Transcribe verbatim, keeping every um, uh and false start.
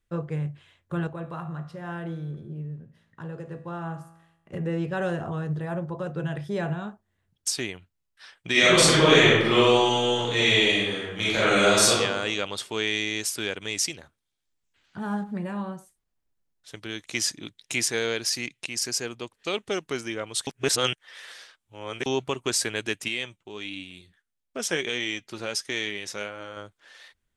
o que, con lo cual puedas machear y, y a lo que te puedas eh, dedicar o, o entregar un poco de tu energía, ¿no? Sí. Digamos que, por ejemplo, eh, mi carrera mía, digamos, fue estudiar medicina. Ah, mirá vos. Siempre quise, quise ver si quise ser doctor, pero pues digamos que pues son donde hubo por cuestiones de tiempo y pues eh, eh, tú sabes que esa